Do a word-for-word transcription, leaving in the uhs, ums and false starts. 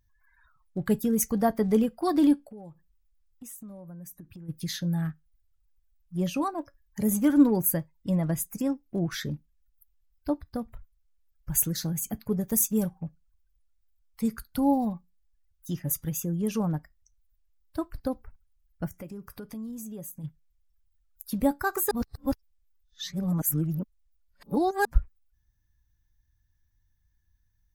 укатилась куда-то далеко-далеко, и снова наступила тишина. Ежонок развернулся и навострил уши. «Топ-топ!» — послышалось откуда-то сверху. «Ты кто?» — тихо спросил ежонок. «Топ-топ!» — повторил кто-то неизвестный. «Тебя как зовут?» «Шилом злым».